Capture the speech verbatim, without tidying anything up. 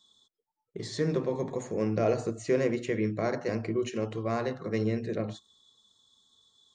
Essendo poco profonda, la stazione riceve in parte anche luce naturale proveniente dallo